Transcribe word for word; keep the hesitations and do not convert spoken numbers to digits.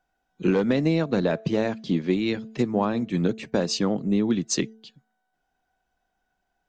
Le menhir de la pierre qui vire témoigne d'une occupation néolithique.